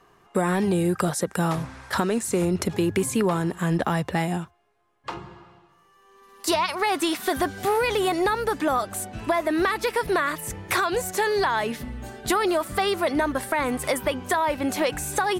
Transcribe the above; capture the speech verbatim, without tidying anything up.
Brand new Gossip Girl, coming soon to B B C One and iPlayer. Get ready for the brilliant number blocks, where the magic of maths comes to life. Join your favourite number friends as they dive into exciting